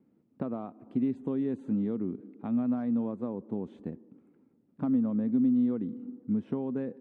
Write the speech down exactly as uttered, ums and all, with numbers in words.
ただキリストイエスによる贖いの技を通して、神の恵みにより無償で